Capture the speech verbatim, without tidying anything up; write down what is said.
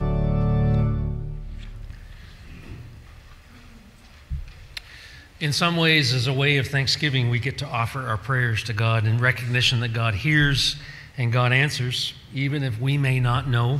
In some ways, as a way of thanksgiving, we get to offer our prayers to God in recognition that God hears and God answers, even if we may not know